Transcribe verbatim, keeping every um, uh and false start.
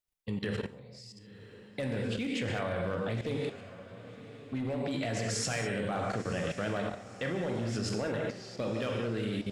in different ways. In the future, however, I think we won't be as excited about Kubernetes, right? Like, everyone uses Linux, but we don't really